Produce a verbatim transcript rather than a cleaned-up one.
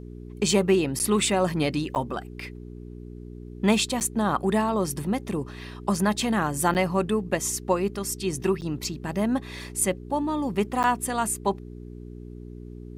že by jim slušel hnědý oblek. Nešťastná událost v metru, označená za nehodu bez spojitosti s druhým případem, se pomalu vytrácela z pop...